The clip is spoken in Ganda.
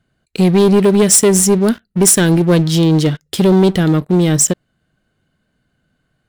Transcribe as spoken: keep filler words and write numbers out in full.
Ebiyiriro bya Sezibwa bisangibwa Jinja kilomita amakumi asatu